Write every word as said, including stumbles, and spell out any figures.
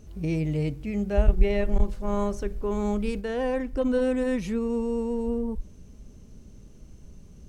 Il est une barbière en France qu'on dit belle comme le jour.